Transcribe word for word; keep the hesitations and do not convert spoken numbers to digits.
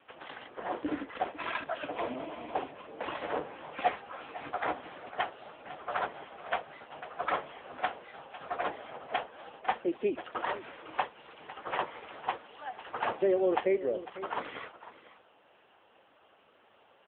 Hey, Pete. Say hello to Pedro.